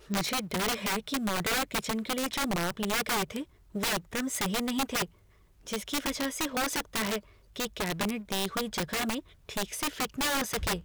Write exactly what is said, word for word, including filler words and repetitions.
मुझे डर है कि मॉड्यूलर किचन के लिए जो माप लिए गए थे वो एकदम सही नहीं थे, जिसकी वजह से हो सकता है कि कैबिनेट दी हुई जगह में ठीक से फिट ना हो सके।